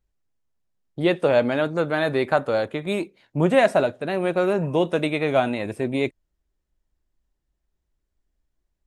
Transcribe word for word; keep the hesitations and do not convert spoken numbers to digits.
ये तो है, मैंने मतलब मैंने देखा तो है, क्योंकि मुझे ऐसा लगता है ना, मेरे को लगता है दो तरीके के गाने हैं, जैसे कि एक